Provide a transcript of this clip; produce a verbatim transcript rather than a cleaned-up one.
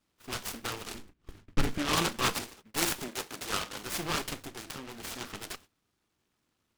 flexibility, but if you're on a budget, this is what I keep people telling the C for the